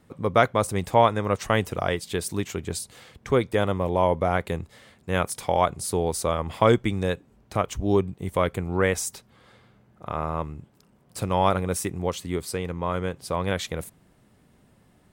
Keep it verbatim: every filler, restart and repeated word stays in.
my back must have been tight. And then when I trained today, it's just literally just tweaked down in my lower back, and now it's tight and sore. So I'm hoping that, touch wood, if I can rest um, tonight, I'm going to sit and watch the U F C in a moment. So I'm actually going to